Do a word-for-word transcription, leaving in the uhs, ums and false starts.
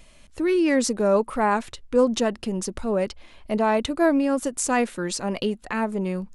Three years ago, Kraft, Bill Judkins, a poet, and I took our meals at Cypher's on eighth Avenue.